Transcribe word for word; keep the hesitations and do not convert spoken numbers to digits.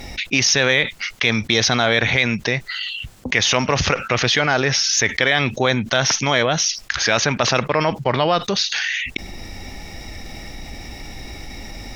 y se ve que empiezan a haber gente que son prof- profesionales, se crean cuentas nuevas, se hacen pasar por, no- por novatos